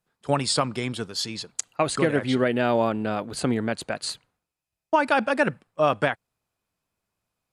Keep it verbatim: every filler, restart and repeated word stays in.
twenty-some games of the season. I was scared Good of action. you right now on uh, with some of your Mets bets. Well, I got, I got to uh, back